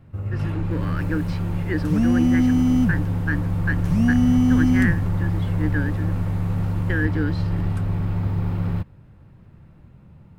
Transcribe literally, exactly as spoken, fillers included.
就是如果有情绪的时候，我就会一直在想怎么办怎么办怎么办怎么办。那我现在就是学的就是的就是